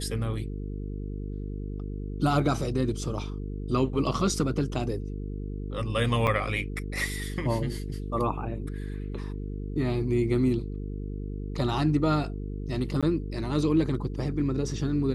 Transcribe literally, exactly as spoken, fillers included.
في ثانوي؟ لا ارجع في اعدادي بصراحه، لو بالاخص تبقى تالتة اعدادي. الله ينور عليك. اه بصراحه يعني يعني جميله. كان عندي بقى يعني كمان، يعني انا عايز اقول لك انا كنت بحب المدرسه عشان المدرسين